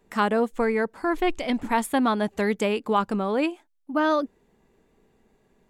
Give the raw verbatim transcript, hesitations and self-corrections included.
Cado for your perfect impress them on the third date guacamole? Well,